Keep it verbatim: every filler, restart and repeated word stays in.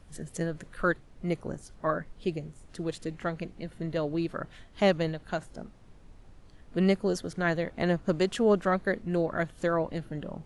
instead of the curt Nicholas or Higgins to which the drunken infidel Weaver had been accustomed. But Nicholas was neither an habitual drunkard nor a thorough infidel.